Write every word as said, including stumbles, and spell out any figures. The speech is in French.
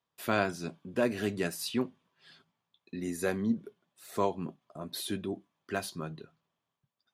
Phase d'agrégation, les amibes forment un pseudoplasmode.